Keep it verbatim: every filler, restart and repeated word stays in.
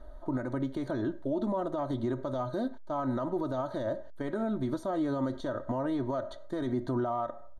நடவடிக்கைகள் போதுமானதாக இருப்பதாக தான் நம்புவதாக பெடரல் விவசாய அமைச்சர் மொரே வட் தெரிவித்துள்ளார்.